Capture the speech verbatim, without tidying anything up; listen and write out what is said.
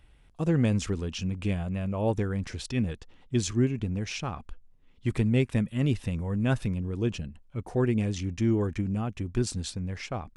Other men's religion, again, and all their interest in it, is rooted in their shop. You can make them anything or nothing in religion, according as you do or do not do business in their shop.